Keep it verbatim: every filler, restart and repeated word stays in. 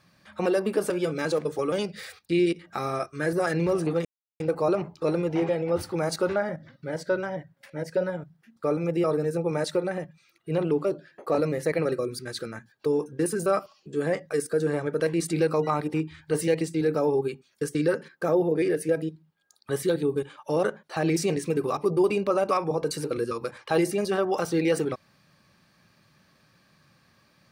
हम अलग भी कर सकते हैं, मैच ऑफ द फॉलोइंग कि match the animals given in the column, column में दिए गए एनिमल्स को मैच करना है, मैच करना है, मैच करना है, कॉलम में दिए ऑर्गेनिज्म को मैच करना है इन अ लोकल कॉलम में, सेकंड वाले कॉलम से मैच करना है। तो दिस इज द जो है इसका जो है हमें पता है कि स्टीलर काऊ कहाँ की थी, रसिया की स्टीलर काऊ हो गई, स्टीलर काऊ हो गई रसिया की, रसिया की हो गई। और थाईलेशियन, इसमें देखो आपको दो तीन पता है तो आप बहुत अच्छे से कर ले जाओगे। थाईलेशियन जो है वो ऑस्ट्रेलिया से बिलोंग